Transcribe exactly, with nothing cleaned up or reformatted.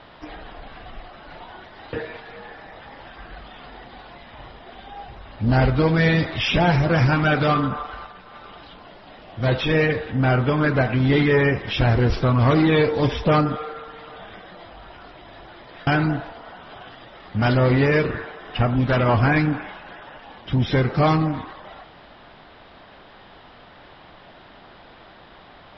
مردم شهر همدان و چه مردم بقیه شهرستانهای استان اند ملایر، کبودرآهنگ، توسرکان